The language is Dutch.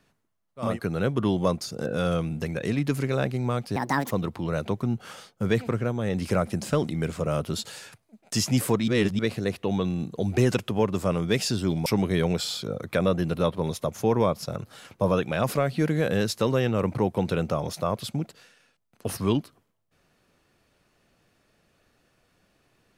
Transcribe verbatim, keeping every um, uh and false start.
zou kunnen, hè? Bedoel, want ik uh, denk dat Elie de vergelijking maakte. Ja, David van der Poel rijdt ook een, een wegprogramma en die geraakt in het veld niet meer vooruit. Dus het is niet voor iedereen die weggelegd om, een, om beter te worden van een wegseizoen. Maar sommige jongens uh, kan dat inderdaad wel een stap voorwaarts zijn. Maar wat ik mij afvraag, Jurgen, hè, stel dat je naar een pro-continentale status moet, of wilt,